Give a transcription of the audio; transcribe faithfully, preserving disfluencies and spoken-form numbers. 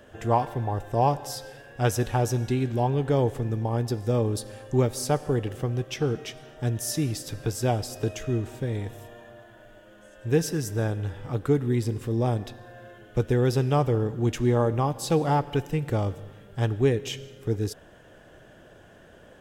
drop from our thoughts, as it has indeed long ago from the minds of those who have separated from the Church and ceased to possess the true faith. This is, then, a good reason for Lent, but there is another which we are not so apt to think of, and which, for this